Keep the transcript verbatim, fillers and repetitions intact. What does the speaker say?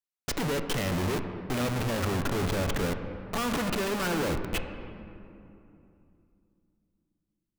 That candidate, in other casual towards after, often carry my weight.